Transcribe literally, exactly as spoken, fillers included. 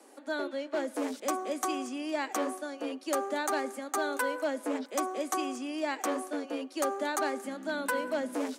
Sentando em você, esse dia eu sonhei que eu tava sentando em você. Esse dia eu sonhei que eu tava sentando em você.